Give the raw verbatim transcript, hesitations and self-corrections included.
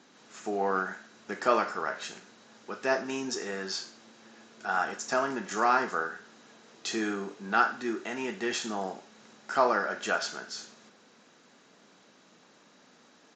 for the color correction. What that means is uh, it's telling the driver to not do any additional color adjustments.